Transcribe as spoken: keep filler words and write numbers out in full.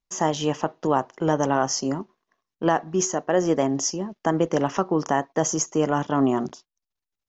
s'hagi efectuat la delegació, la vicepresidència també té la facultat d'assistir a les reunions.